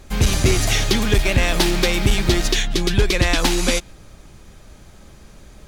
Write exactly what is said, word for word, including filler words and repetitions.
Me bitch, you looking at who made me rich. You looking at who made